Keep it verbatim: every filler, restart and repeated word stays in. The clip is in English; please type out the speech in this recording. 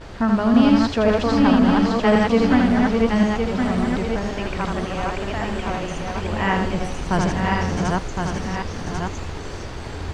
Harmonious, joyful company as different as different different company and its pleasant acts, pleasant acts.